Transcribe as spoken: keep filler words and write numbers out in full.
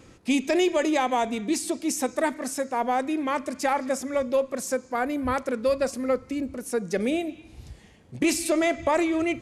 कि इतनी बड़ी आबादी, विश्व की सत्रह प्रतिशत आबादी, मात्र चार दशमलव दो प्रतिशत पानी, मात्र दो दशमलव तीन प्रतिशत जमीन, विश्व में पर यूनिट